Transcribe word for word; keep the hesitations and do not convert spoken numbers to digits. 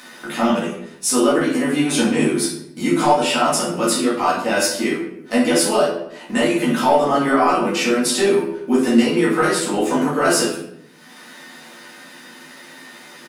For comedy, celebrity interviews, or news, you call the shots on What's in Your Podcast queue. And guess what? Now you can call them on your auto insurance too, with the Name Your Price tool from Progressive.